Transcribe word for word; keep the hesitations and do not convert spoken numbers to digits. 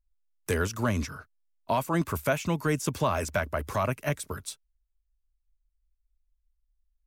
There's Grainger, offering professional-grade supplies backed by product experts